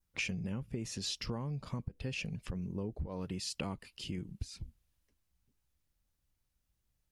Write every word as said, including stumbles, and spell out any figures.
now faces strong competition from low-quality stock cubes.